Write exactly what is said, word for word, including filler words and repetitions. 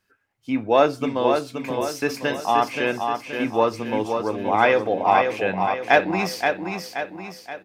He was the he most was the consistent, consistent option. option. He was the most reliable, reliable option. option. At least, at least, at least, at